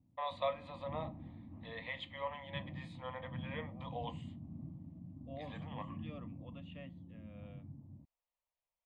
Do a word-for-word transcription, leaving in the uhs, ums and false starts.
Sardıysa sana e, H B O'nun yine bir dizisini önerebilirim. The Oz. Oz, İzledin mi? Biliyorum. O da şey... E...